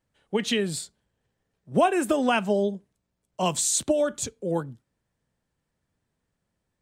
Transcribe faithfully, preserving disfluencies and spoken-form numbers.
which is, what is the level of sport or